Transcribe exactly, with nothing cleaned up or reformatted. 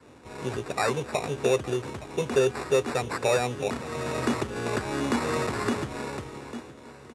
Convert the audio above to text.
Es ist eigenverantwortlich und selbstwirksam steuern wollen.